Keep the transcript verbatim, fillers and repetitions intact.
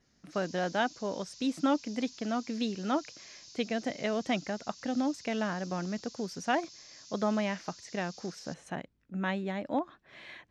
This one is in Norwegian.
forberede deg på å spise nok, drikke nok, hvile nok, og tenke at akkurat nå skal jeg lære barnet mitt å kose seg, og da må jeg faktisk greie å kose seg, meg jeg også.